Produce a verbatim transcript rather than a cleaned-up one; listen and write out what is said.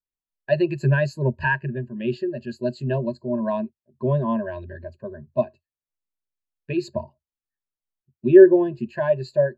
I think it's a nice little packet of information that just lets you know what's going around, going on around the Bearcats program. But baseball, we are going to try to start